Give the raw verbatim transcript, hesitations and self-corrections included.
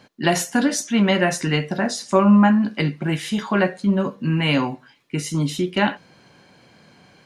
Las tres primeras letras forman el prefijo latino "neo", que significa